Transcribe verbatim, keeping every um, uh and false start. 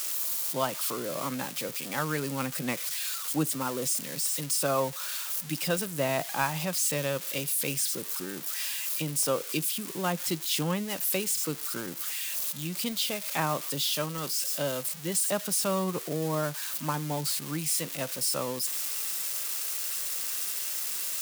Like, for real, I'm not joking. I really want to connect with my listeners. And so because of that, I have set up a Facebook group. And so if you would like to join that Facebook group, you can check out the show notes of this episode or my most recent episodes.